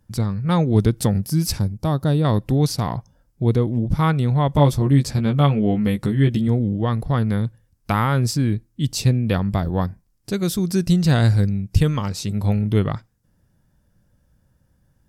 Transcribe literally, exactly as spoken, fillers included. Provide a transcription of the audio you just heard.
这样，那我的总资产大概要有多少，我的 百分之五 年化报酬率才能让我每个月领有五万块呢？答案是一千两百万。这个数字听起来很天马行空，对吧？